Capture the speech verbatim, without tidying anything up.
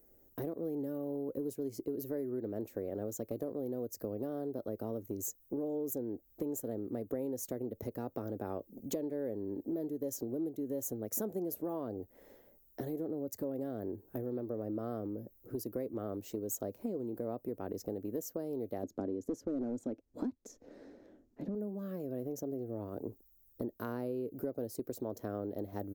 I don't really know, it was really, it was very rudimentary, and I was like, I don't really know what's going on, but like all of these roles and things that I'm, my brain is starting to pick up on about gender, and men do this and women do this, and like something is wrong, and I don't know what's going on. I remember my mom, who's a great mom, she was like, hey, when you grow up, your body's going to be this way, and your dad's body is this way, and I was like, what? I don't know why, but I think something's wrong. And I grew up in a super small town and had